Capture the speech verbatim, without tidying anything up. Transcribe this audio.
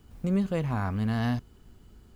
นี่ไม่เคยถามเลยนะ